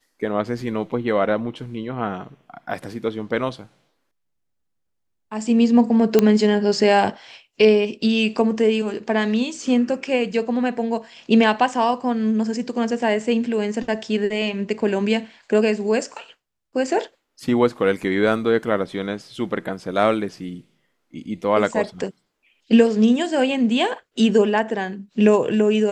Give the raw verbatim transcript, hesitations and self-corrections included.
que no hace sino pues llevar a muchos niños a, a esta situación penosa. Así mismo como tú mencionas, o sea, eh, y como te digo, para mí siento que yo como me pongo, y me ha pasado con, no sé si tú conoces a ese influencer de aquí de, de Colombia, creo que es Huescol, ¿puede ser? Sí, Westcol, el que vive dando declaraciones súper cancelables y, y, y toda la cosa. Exacto. Los niños de hoy en día idolatran, lo, lo